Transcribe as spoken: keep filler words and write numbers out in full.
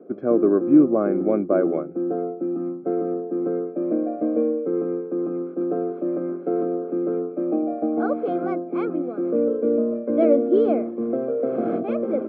to tell the review line one by one. Okay, let's everyone. There is here. Handsome.